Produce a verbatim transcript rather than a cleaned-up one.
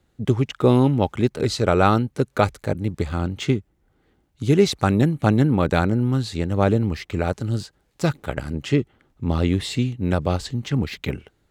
دۅہٕچ کٲم مۅکلِتھ ٲسۍ رلان تہٕ کتھ کرنہِ بیہان چھِ ییلہِ ٲسۍ پنہٕ نٮ۪ن پنہٕ نٮ۪ن مٲدانن منز ینہٕ والٮ۪ن مُشکلاتن ہٕنز ژکھ کڈان چھِ، مایوٗسی نہٕ باسٕنۍ چھے مُشکل۔